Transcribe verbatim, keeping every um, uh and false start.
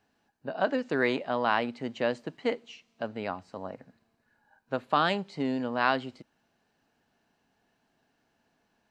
The other three allow you to adjust the pitch of the oscillator. The fine tune allows you to